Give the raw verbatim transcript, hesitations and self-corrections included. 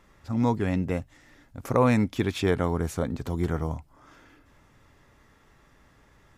성모교회인데 프라우엔키르치에라고 그래서 이제 독일어로